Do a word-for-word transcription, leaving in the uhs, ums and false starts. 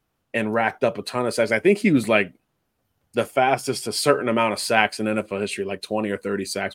and racked up a ton of sacks. I think he was like the fastest a certain amount of sacks in N F L history, like twenty or thirty sacks